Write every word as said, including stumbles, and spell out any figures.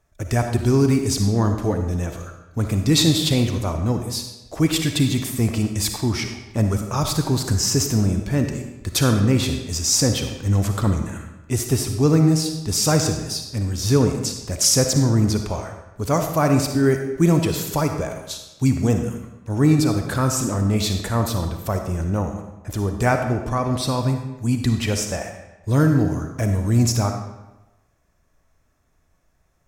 Adaptability is more important than ever. When conditions change without notice, quick strategic thinking is crucial, and with obstacles consistently impending, determination is essential in overcoming them. It's this willingness, decisiveness, and resilience that sets Marines apart. With our fighting spirit, we don't just fight battles, we win them. Marines are the constant our nation counts on to fight the unknown, and through adaptable problem solving, we do just that. Learn more at marines dot com.